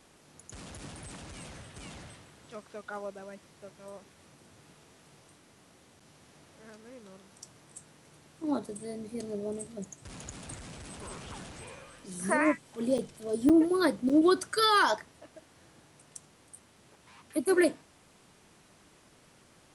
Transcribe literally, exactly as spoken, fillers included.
Чё, кто кого, давайте, кто кого. А, ну и норм. Вот, это Инферно два на два. Ёп, блядь, твою мать, ну вот как? Это, блядь.